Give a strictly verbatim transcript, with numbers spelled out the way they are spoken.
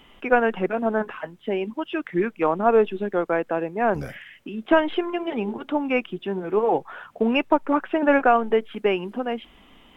기관을 대변하는 단체인 호주 교육연합의 조사 결과에 따르면 네. 이천십육 년 인구 통계 기준으로 공립학교 학생들 가운데 집에 인터넷이